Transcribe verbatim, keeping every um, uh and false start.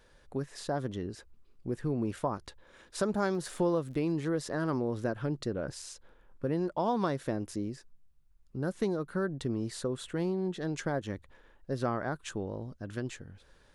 with savages, with whom we fought, sometimes full of dangerous animals that hunted us. But in all my fancies, nothing occurred to me so strange and tragic as our actual adventures.